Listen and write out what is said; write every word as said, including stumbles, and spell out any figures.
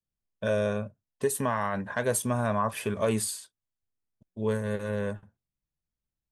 أه تسمع عن حاجة اسمها معرفش الأيس و...